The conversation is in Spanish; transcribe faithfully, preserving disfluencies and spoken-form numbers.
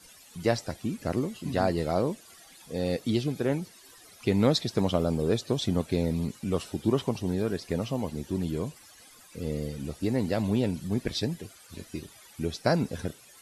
ya está aquí, Carlos, ya ha llegado, eh, y es un tren que no es que estemos hablando de esto, sino que en los futuros consumidores, que no somos ni tú ni yo, eh, lo tienen ya muy, en, muy presente. Es decir, lo están ejerciendo.